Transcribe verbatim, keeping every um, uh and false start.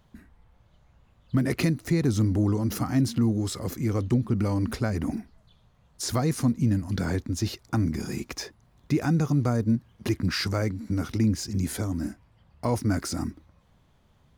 Man erkennt Pferdesymbole und Vereinslogos auf ihrer dunkelblauen Kleidung. Zwei von ihnen unterhalten sich angeregt. Die anderen beiden blicken schweigend nach links in die Ferne, aufmerksam.